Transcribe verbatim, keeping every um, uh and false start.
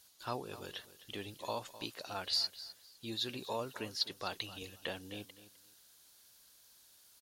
However, during off-peak hours, usually all trains departing here terminate